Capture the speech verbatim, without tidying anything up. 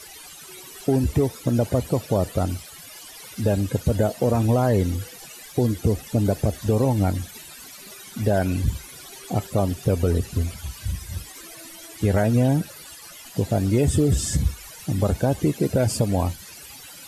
untuk mendapat kekuatan, dan kepada orang lain untuk mendapat dorongan dan accountability. Kiranya Tuhan Yesus memberkati kita semua.